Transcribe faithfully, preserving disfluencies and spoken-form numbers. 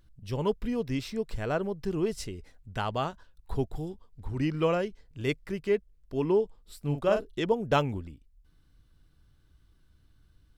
জনপ্রিয় দেশীয় খেলার মধ্যে রয়েছে দাবা, খো খো, ঘুড়ির লড়াই, লেগ ক্রিকেট, পোলো, স্নুকার এবং ডাংগুলি।